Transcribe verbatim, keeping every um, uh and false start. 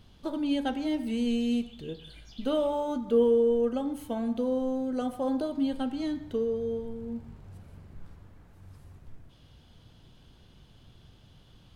Dormira bien vite, dodo, l'enfant do, l'enfant dormira bientôt.